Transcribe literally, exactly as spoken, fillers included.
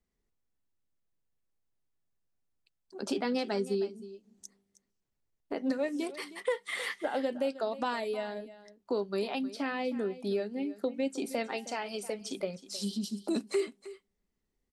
Chị đang nghe bài gì? Đố em biết. Dạo gần đây có bài uh, của mấy anh trai nổi tiếng ấy. Không biết chị xem anh trai hay xem chị đẹp.